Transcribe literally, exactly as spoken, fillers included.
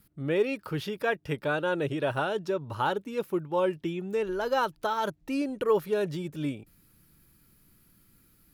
मेरी खुशी का ठिकाना नहीं रहा जब भारतीय फ़ुटबॉल टीम ने लगातार तीन ट्राफ़ियाँ जीत लीं।